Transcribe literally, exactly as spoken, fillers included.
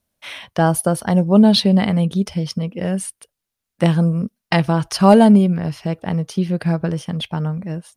dass das eine wunderschöne Energietechnik ist, deren einfach toller Nebeneffekt eine tiefe körperliche Entspannung ist.